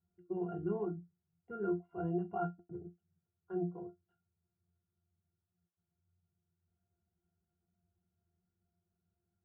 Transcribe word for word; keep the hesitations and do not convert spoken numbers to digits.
to go alone to look for an apartment. Unquote.